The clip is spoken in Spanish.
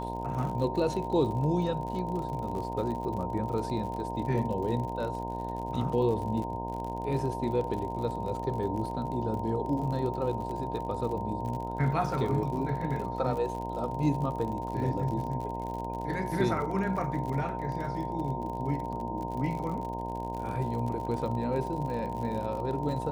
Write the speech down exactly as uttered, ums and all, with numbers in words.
Ajá. No clásicos muy antiguos, sino los clásicos más bien recientes, tipo sí. noventas, tipo dos mil. Ese estilo de películas son las que me gustan y las veo una y otra vez. No sé si te pasa lo mismo. Me pasa que con un montón de géneros. Otra vez la misma película. Sí, la sí, misma sí. película. ¿Tienes, ¿tienes sí. alguna en particular que sea así tu, tu, tu, tu ícono? Ay, hombre, pues a mí a veces me, me da vergüenza